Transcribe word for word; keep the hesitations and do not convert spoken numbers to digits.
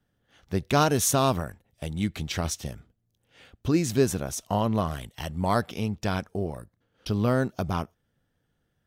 that God is sovereign and you can trust him. Please visit us online at mark inc dot org to learn about